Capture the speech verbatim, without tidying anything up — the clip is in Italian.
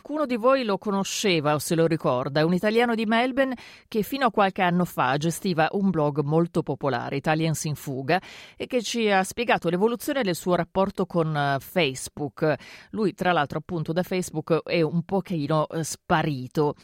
Qualcuno di voi lo conosceva o se lo ricorda, è un italiano di Melbourne che fino a qualche anno fa gestiva un blog molto popolare, Italians in Fuga, e che ci ha spiegato l'evoluzione del suo rapporto con Facebook. Lui tra l'altro appunto da Facebook è un pochino sparito